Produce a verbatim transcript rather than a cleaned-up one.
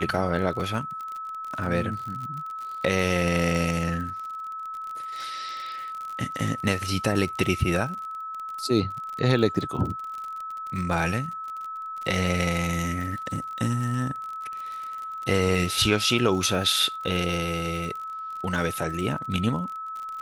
complicado, ¿eh? La cosa. A ver. Ujú. eh, eh, ¿Necesita electricidad? Sí, es eléctrico. Vale. Eh, eh, eh, eh, sí o sí lo usas eh, una vez al día, mínimo.